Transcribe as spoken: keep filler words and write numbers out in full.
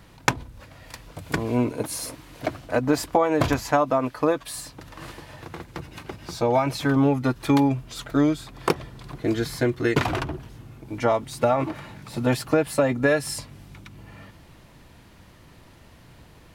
And it's at this point it's just held on clips. So once you remove the two screws, you can just simply drops down. So there's clips like this.